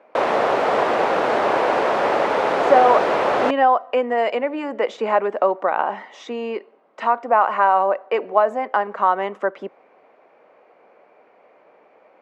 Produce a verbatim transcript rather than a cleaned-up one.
So, you know, in the interview that she had with Oprah, she talked about how it wasn't uncommon for people